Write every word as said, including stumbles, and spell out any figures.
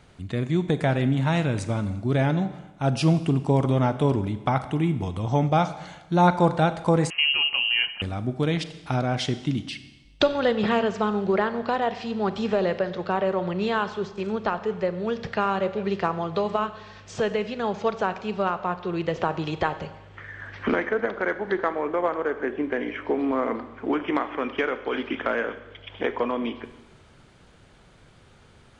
Interviu pe care Mihai Răzvan Ungureanu, adjunctul coordonatorului pactului Bodo Hombach, l-a acordat corespondenței la București, Ara Șeptilici. Domnule Mihai Răzvan Ungureanu, care ar fi motivele pentru care România a susținut atât de mult ca Republica Moldova să devină o forță activă a Pactului de Stabilitate? Noi credem că Republica Moldova nu reprezintă nicicum ultima frontieră politică economică